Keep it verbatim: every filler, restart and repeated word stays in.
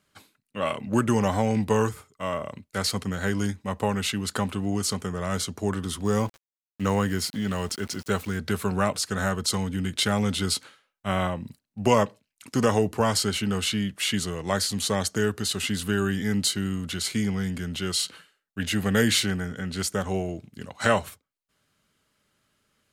Uh, we're doing a home birth. Uh, that's something that Haley, my partner, she was comfortable with, something that I supported as well. Knowing it's, you know, it's, it's, it's definitely a different route. It's going to have its own unique challenges. Um, but through that whole process, you know, she she's a licensed massage therapist, so she's very into just healing and just rejuvenation and, and just that whole, you know, health.